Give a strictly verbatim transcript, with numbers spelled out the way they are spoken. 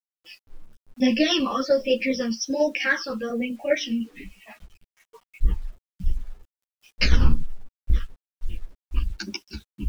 The game also features a small castle building portion.